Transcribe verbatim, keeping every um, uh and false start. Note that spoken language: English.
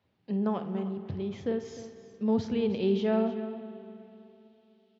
Not many places, mostly in Asia.